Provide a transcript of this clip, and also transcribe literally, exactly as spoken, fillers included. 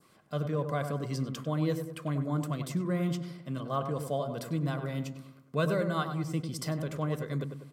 Other people probably feel that he's in the twentieth, twenty-one, twenty-two range, and then a lot of people fall in between that range. Whether or not you think he's tenth or twentieth or in,